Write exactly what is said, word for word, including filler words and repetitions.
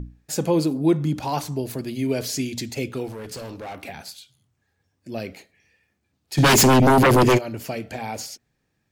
I suppose it would be possible for the U F C to take over its own broadcast. Like, to basically move everything onto Fight Pass.